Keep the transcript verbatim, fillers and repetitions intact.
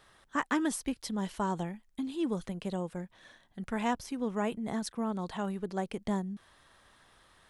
I, I must speak to my father, and he will think it over, and perhaps he will write and ask Ronald how he would like it done.